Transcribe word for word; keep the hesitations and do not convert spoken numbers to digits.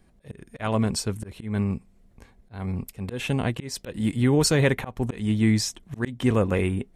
elements of the human um, condition, I guess. But you, you also had a couple that you used regularly